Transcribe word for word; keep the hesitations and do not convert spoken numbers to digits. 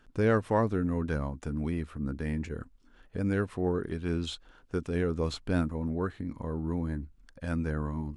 They are farther, no doubt, than we from the danger, and therefore it is that they are thus bent on working our ruin and their own.